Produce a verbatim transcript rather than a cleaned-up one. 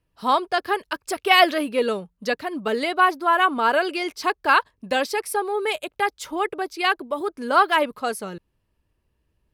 हम तखन अकचकायल रहि गेलहुँ जखन बल्लेबाज द्वारा मारल गेल छक्का दर्शक समूहमे एकटा छोट बचियाक बहुत लग आबि खसल।